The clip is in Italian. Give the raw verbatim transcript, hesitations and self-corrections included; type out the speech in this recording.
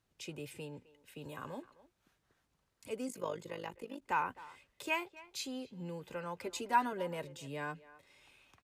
ci definiamo, e di svolgere le attività che ci nutrono, che ci danno l'energia.